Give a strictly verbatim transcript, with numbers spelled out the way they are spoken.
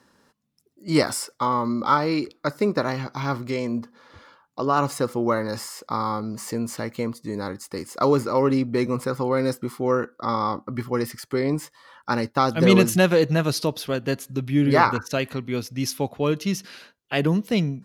Yes, um, I I think that I ha- have gained a lot of self awareness um, since I came to the United States. I was already big on self awareness before uh, before this experience, and I thought I there mean, it's was never it never stops, right? That's the beauty of yeah, the cycle because these four qualities, I don't think